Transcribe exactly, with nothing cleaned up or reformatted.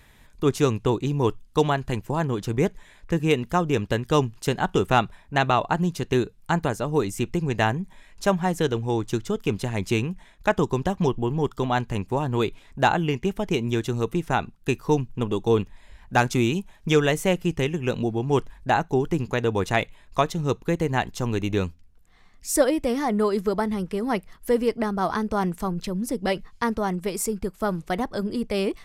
Tổ trưởng Tổ Y một, Công an thành phố Hà Nội cho biết, thực hiện cao điểm tấn công, trấn áp tội phạm, đảm bảo an ninh trật tự, an toàn xã hội dịp Tết Nguyên đán. Trong hai giờ đồng hồ trực chốt kiểm tra hành chính, các tổ công tác một bốn một Công an thành phố Hà Nội đã liên tiếp phát hiện nhiều trường hợp vi phạm kịch khung nồng độ cồn. Đáng chú ý, nhiều lái xe khi thấy lực lượng một bốn một đã cố tình quay đầu bỏ chạy, có trường hợp gây tai nạn cho người đi đường. Sở Y tế Hà Nội vừa ban hành kế hoạch về việc đảm bảo an toàn phòng chống dịch bệnh, an toàn vệ sinh thực phẩm và đáp ứng y tế